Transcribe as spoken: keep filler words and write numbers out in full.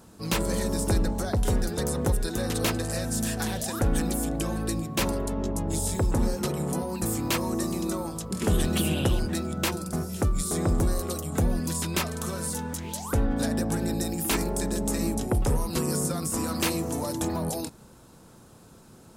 Move ahead instead of back, keep them legs up off the ledge on the edge. I had to, and if you don't, then you don't. You soon will or you won't. If you know, then you know. And if you don't, then you don't. You soon will or you won't. Listen up, cause like they're bringing anything to the table. Bro, I'm not your son, see I'm able. I do my own.